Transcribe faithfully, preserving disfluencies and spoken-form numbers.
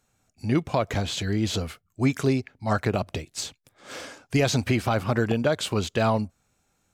new podcast series of weekly market updates. The S and P five hundred index was down